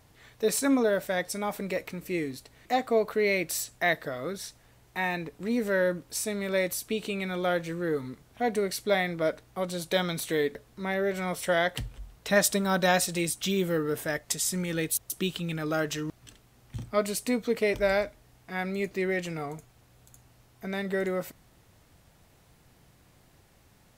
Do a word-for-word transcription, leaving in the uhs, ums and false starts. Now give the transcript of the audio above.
They're similar effects and often get confused. Echo creates echoes, and reverb simulates speaking in a larger room. Hard to explain, but I'll just demonstrate. My original track, testing Audacity's G-verb effect to simulate speaking in a larger room. I'll just duplicate that and mute the original, and then go to effect.